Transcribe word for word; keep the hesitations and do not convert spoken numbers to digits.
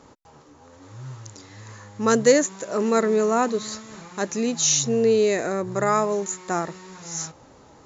модест мармеладус отличный бравл старс